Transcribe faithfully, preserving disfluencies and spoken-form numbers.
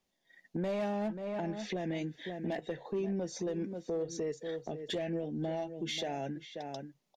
Mayar and Fleming met the Hui Muslim forces of General Ma Hushan.